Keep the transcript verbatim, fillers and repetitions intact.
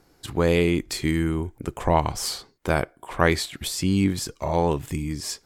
his way to the cross, that Christ receives all of these